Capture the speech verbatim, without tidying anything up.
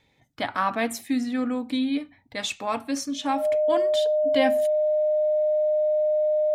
der Arbeitsphysiologie, der Sportwissenschaft und der